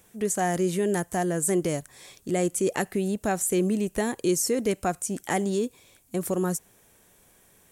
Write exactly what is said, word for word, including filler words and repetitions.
de sa région natale Zender. Il a été accueilli par ses militants et ceux des partis alliés. Information